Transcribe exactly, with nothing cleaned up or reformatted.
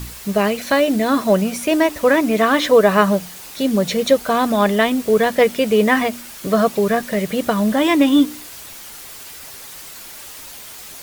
Wifi न होने से मैं थोड़ा निराश हो रहा हूँ कि मुझे जो काम ऑनलाइन पूरा करके देना है, वह पूरा कर भी पाऊँगा या नहीं।